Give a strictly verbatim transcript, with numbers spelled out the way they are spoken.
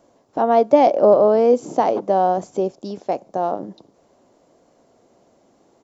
but my dad will always cite the safety factor